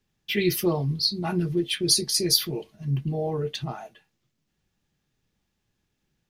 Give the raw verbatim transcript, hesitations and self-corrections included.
Three films, none of which were successful, and Moore retired.